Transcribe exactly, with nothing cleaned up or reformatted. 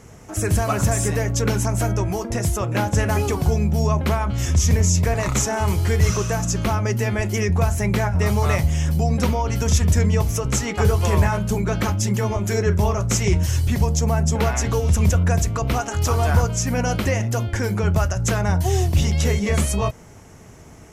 세상을 살게 될 줄은 상상도 못했어. 낮엔 학교 공부와 밤 쉬는 시간에 잠, 그리고 다시 밤에 되면 일과 생각 때문에 몸도 머리도 쉴 틈이 없었지. 그렇게 난 통과 값진 경험들을 벌었지. 피부 좀 안 좋아지고 성적까지 거 바닥 좀 한번 치면 어때? 더 큰 걸 받았잖아. 피케이에스와